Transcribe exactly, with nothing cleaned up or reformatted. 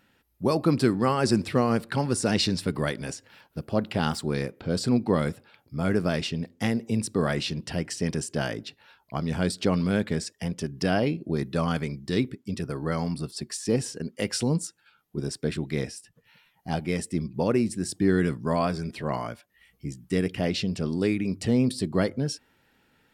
Welcome to Rise and Thrive Conversations for Greatness, the podcast where personal growth, motivation, and inspiration take center stage. I'm your host, John Merkus, and today we're diving deep into the realms of success and excellence with a special guest. Our guest embodies the spirit of Rise and Thrive, his dedication to leading teams to greatness,